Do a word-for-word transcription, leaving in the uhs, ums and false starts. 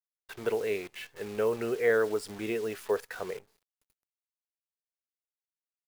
to middle age, and no new heir was immediately forthcoming.